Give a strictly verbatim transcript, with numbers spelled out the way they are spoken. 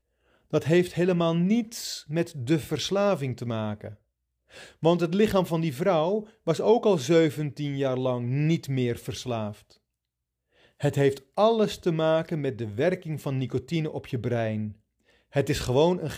Dat heeft helemaal niets met de verslaving te maken. Want het lichaam van die vrouw was ook al zeventien jaar lang niet meer verslaafd. Het heeft alles te maken met de werking van nicotine op je brein. Het is gewoon een